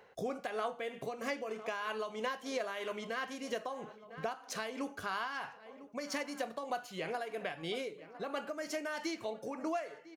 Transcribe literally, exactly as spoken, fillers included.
คุณแต่เราเป็นคนให้บริการเรามีหน้าที่อะไรเรามีหน้าที่ที่จะต้องรับใช้ลูกค้าไม่ใช่ที่จะต้องมาเถียงอะไรกันแบบนี้แล้วมันก็ไม่ใช่หน้าที่ของคุณด้วย